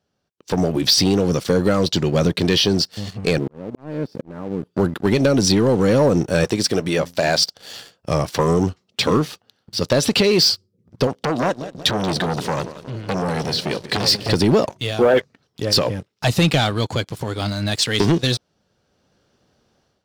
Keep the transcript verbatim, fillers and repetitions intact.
from what we've seen over the fairgrounds due to weather conditions mm-hmm. and rail bias. And now we're, we're, we're getting down to zero rail, and, and I think it's going to be a fast, uh, firm turf. So if that's the case, don't don't let Toonieys go to the front mm-hmm. and ride this field, because because he will. Yeah. Right. Yeah. So I think uh, real quick before we go on to the next race, mm-hmm. there's